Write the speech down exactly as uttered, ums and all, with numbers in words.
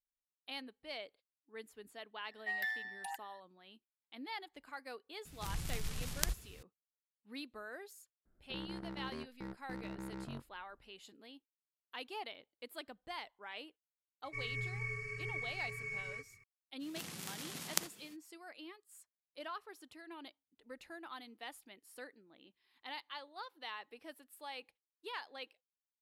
And the bit, Rincewind said, waggling a finger solemnly. And then if the cargo is lost, I reimburse you. Reburse? Pay you the value of your cargo, said Two Flower patiently. I get it. It's like a bet, right? A wager? In a way, I suppose. And you make money at this inn, Sewer Ants? It offers a turn on it, return on investment, certainly. And I, I love that because it's like, yeah, like,